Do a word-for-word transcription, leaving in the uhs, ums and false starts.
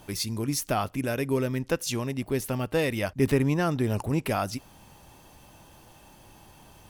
ai singoli stati la regolamentazione di questa materia, determinando in alcuni casi